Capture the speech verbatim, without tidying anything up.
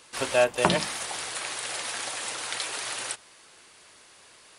Put that there.